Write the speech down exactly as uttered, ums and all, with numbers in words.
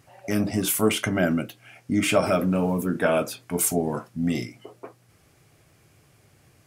in his first commandment, you shall have no other gods before me.